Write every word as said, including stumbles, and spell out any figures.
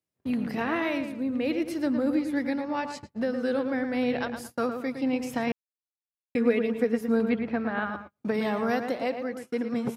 You guys, we made it to the movies. We're gonna watch The Little Mermaid. I'm so freaking excited. We're waiting for this movie to come out. But yeah, we're at the Edward Cinemas.